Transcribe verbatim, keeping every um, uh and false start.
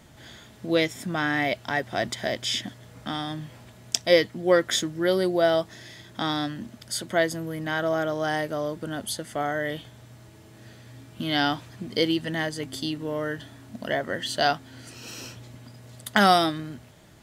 with my iPod Touch. Um, it works really well. Um, surprisingly, not a lot of lag. I'll open up Safari. You know, it even has a keyboard, whatever. So, um,